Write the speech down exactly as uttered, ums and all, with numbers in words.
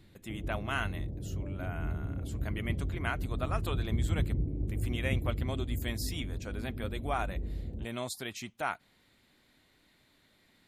attività umane sul, sul cambiamento climatico, dall'altro delle misure che definirei in qualche modo difensive, cioè ad esempio adeguare le nostre città